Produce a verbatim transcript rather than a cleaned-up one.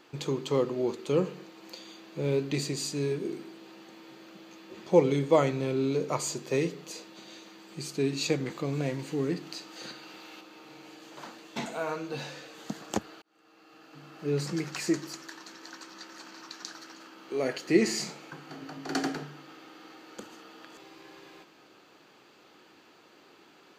two-third water. Uh, this is uh, polyvinyl acetate is the chemical name for it. And just mix it like this.